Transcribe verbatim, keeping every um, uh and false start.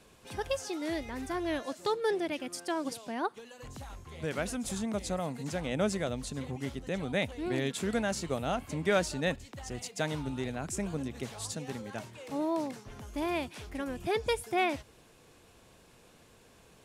혁이 씨는 난장을 어떤 분들에게 추천하고 싶어요? 네, 말씀 주신 것처럼 굉장히 에너지가 넘치는 곡이기 때문에 음. 매일 출근하시거나 등교하시는 제 직장인분들이나 학생분들께 추천드립니다. 오, 네, 그러면 템페스트